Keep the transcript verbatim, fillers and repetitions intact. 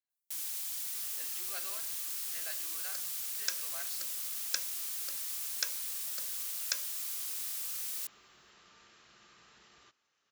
El jugador té l'ajuda de trobar-se.